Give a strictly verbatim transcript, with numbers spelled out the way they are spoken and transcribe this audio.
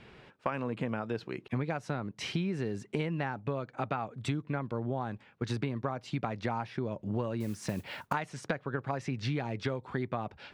finally came out this week. And we got some teases in that book about Duke Number One, which is being brought to you by Joshua Williamson. I suspect we're going to probably see G I. Joe creep up